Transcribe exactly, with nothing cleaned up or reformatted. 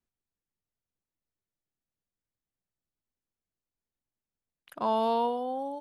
어,